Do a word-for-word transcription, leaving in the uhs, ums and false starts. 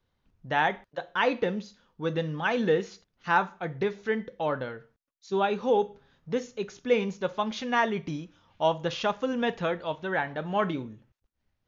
that the items within my list have a different order. So I hope this explains the functionality of the shuffle method of the random module.